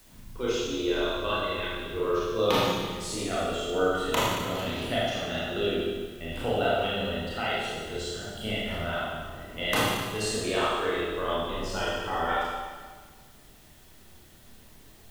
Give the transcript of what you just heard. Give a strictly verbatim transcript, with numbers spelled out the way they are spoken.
push the uh, button after the door is closed, you can see how this works. It's going to catch on that loop and pull that window in tight so that this can't come out. And this can be operated from inside the car out.